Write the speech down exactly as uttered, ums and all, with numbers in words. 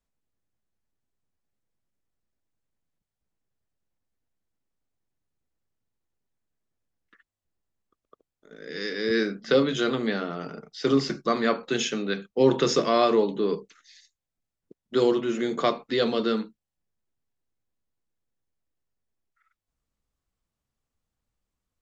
Ee, tabii canım ya. Sırılsıklam yaptın şimdi. Ortası ağır oldu. Doğru düzgün katlayamadım.